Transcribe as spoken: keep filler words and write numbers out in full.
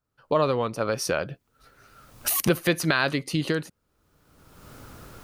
What other ones have I said? The Fitzmagic t-shirts.